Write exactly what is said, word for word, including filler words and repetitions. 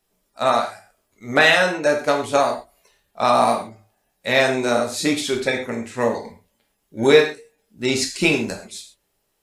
uh, man that comes up uh, and uh, seeks to take control with these kingdoms.